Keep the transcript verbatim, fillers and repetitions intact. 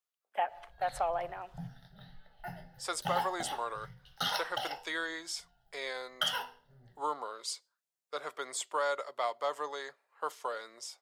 That that's all I know. Since Beverly's murder, there have been theories and rumors that have been spread about Beverly, her friends,